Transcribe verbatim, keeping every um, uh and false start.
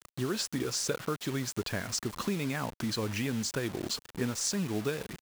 Eurystheus set Hercules the task of cleaning out these Augean stables in a single day.